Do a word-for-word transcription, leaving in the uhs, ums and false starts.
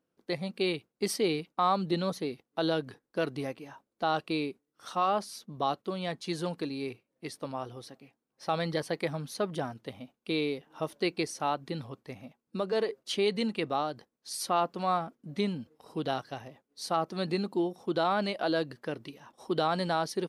ہیں کہ اسے عام دنوں سے الگ کر دیا گیا تاکہ خاص باتوں یا چیزوں کے لیے استعمال ہو سکے۔ سامعین، جیسا کہ ہم سب جانتے ہیں کہ ہفتے کے سات دن ہوتے ہیں، مگر چھ دن کے بعد ساتواں دن خدا کا ہے۔ ساتویں دن کو خدا نے الگ کر دیا۔ خدا نے نہ صرف